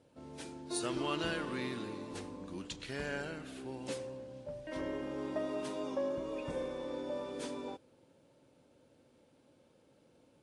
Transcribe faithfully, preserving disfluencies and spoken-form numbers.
Someone I really could care for.